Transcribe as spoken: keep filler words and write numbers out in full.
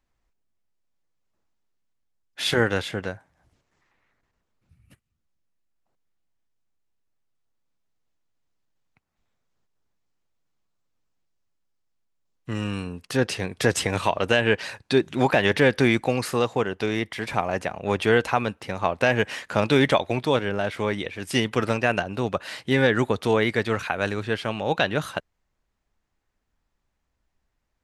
是的，是的。嗯，这挺这挺好的，但是对我感觉这对于公司或者对于职场来讲，我觉得他们挺好，但是可能对于找工作的人来说，也是进一步的增加难度吧。因为如果作为一个就是海外留学生嘛，我感觉很